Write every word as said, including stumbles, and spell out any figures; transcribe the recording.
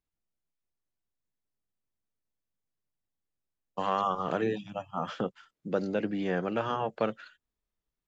हाँ अरे यार हाँ, बंदर भी है मतलब हाँ पर